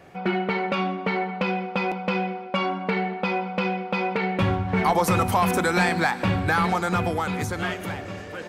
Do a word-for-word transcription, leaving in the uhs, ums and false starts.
I was on the path to the limelight. Now I'm on another one. It's a night flight.